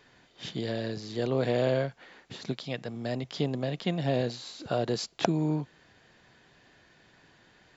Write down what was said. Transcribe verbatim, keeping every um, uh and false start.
She has yellow hair. She's looking at the mannequin. The mannequin has uh, there's two